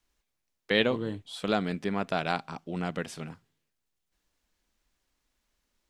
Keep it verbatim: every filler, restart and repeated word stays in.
pero Ok. solamente matará a una persona.